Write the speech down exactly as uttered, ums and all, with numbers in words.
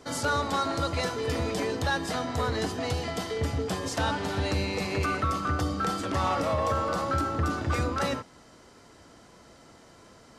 Someone looking through you, that someone is me. Suddenly, tomorrow